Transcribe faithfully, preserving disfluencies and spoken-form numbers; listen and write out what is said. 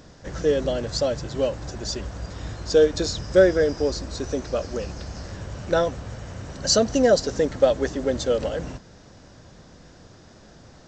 a clear line of sight as well to the sea. So just very, very important to think about wind. Now, something else to think about with your wind turbine